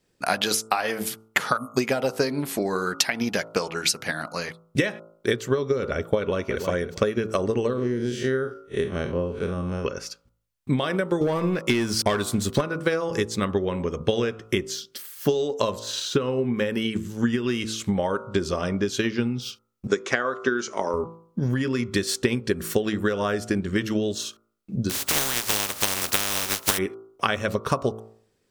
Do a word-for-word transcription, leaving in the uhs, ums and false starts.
I just, I've currently got a thing for tiny deck builders, apparently. Yeah, it's real good. I quite like it. If I had played it a little earlier this year, it might well fit on my list. My number one is Artisans of Splendid It's number one with a bullet. It's full of so many really smart design decisions. The characters are really distinct and fully realized individuals. The story is a lot of fun. The dialogue is great. I have a couple